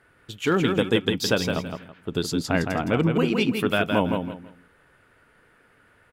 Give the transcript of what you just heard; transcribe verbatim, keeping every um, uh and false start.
journey, journey that they've been setting up for this entire time. I've been waiting for that moment.